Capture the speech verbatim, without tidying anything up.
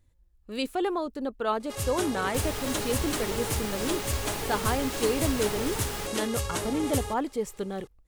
విఫలమవుతున్న ప్రాజెక్ట్తో నాయకత్వం చేతులు కడిగేసుకుందని, సహాయం చేయడం లేదని నన్ను అపనిందల పాలు చేస్తున్నారు.